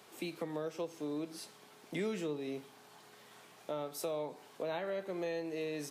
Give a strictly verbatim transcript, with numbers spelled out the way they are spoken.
feed commercial foods, usually. Um, so what I recommend is